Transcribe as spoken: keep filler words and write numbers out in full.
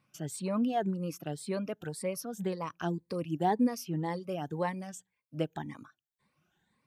y Administración de Procesos de la Autoridad Nacional de Aduanas de Panamá.